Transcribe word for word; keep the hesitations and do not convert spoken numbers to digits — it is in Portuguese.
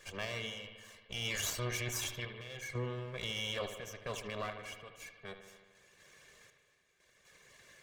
né? e, e Jesus existiu mesmo e ele fez aqueles milagres todos que